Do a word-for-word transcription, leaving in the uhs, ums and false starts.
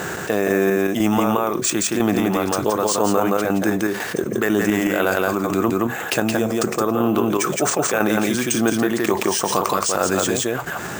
e, imar şekli mi diyeyim artık, orası onların kendi belediyeyle alakalı bir durum. Kendi yaptıklarının da çok ufak, yani iki yüz üç yüz metrelik yok yok sokak var sadece.